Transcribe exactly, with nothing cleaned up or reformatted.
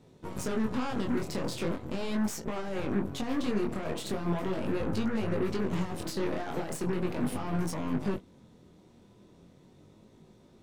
So we partnered with Telstra, and by changing the approach to our modelling, it did mean that we didn't have to outlay significant funds on per